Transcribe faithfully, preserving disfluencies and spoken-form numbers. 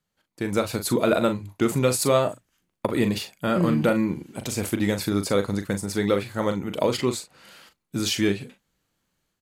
denen sagt er zu, alle anderen dürfen das zwar, aber ihr nicht. Ja? Mhm. Und dann hat das ja für die ganz viele soziale Konsequenzen. Deswegen glaube ich, kann man mit Ausschluss, ist es schwierig.